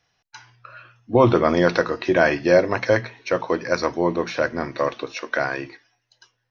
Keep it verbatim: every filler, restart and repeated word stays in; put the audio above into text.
Boldogan éltek a királyi gyermekek, csakhogy ez a boldogság nem tartott sokáig.